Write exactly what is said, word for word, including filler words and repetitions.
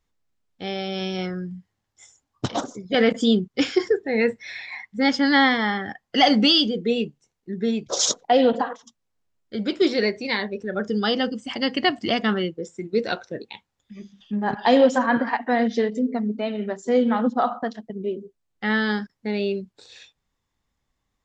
آم، الجيلاتين. بس بس عشان انا، لا، البيض البيض البيض ايوه صح. البيض والجيلاتين على فكرة برضه، المية لو جبتي حاجة كده بتلاقيها جمدت، بس البيض اكتر يعني. لا ايوه صح، عندك حق فعلا، الجيلاتين كان بيتعمل بس هي المعروفه اكتر كانت البيض. اه تمام.